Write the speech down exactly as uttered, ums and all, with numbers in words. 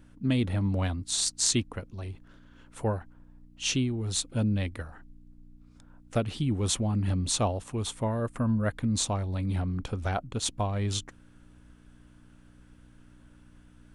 made him wince secretly, for she was a nigger. That he was one himself was far from reconciling him to that despised